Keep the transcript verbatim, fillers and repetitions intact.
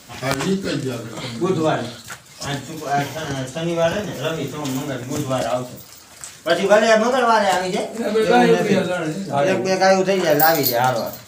બુધવારે શનિવારે ને રવિ સોમ મંગળ બુધવારે આવશે પછી ભલે મંગળવારે આવી જાય એક બે ગાયું થઈ જાય લાવી જાય હારવાર